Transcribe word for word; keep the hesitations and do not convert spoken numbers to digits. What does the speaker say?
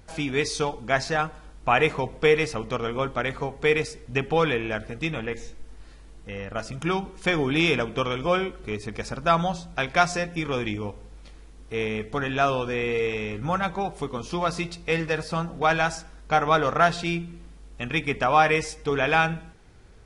Beso, Gaya, Parejo, Pérez, autor del gol Parejo, Pérez, De Paul, el argentino, el ex eh, Racing Club, Fegulí, el autor del gol, que es el que acertamos, Alcácer y Rodrigo. Eh, por el lado del Mónaco fue con Subasic, Elderson, Wallace, Carvalho, Raggi, Enrique Tavares, Toulalán,